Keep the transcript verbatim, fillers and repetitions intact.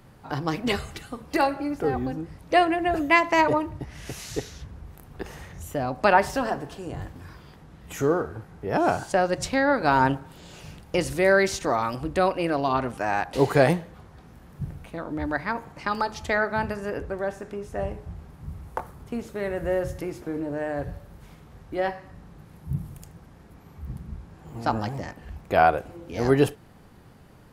I'm like, no, no, don't use don't that use one. It. No, no, no, not that one. So, but I still have the can. Sure, yeah. So the tarragon is very strong. We don't need a lot of that. Okay. Can't remember. How, how much tarragon does it, the recipe say? Teaspoon of this, teaspoon of that. Yeah? Something like that. Got it. Yeah. And we're just